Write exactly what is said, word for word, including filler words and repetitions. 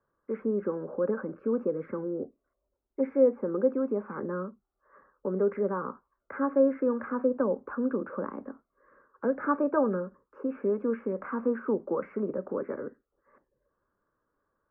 这是一种活得很纠结的生物。那是怎么个纠结法呢？我们都知道，咖啡是用咖啡豆烹煮出来的，而咖啡豆呢，其实就是咖啡树果实里的果仁儿。